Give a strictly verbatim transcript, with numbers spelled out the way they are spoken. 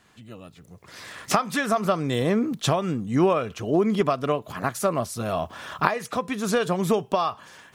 죽여가지고. 삼칠삼삼님, 전 유월 좋은 기 받으러 관악산 왔어요. 아이스 커피 주세요, 정수 오빠.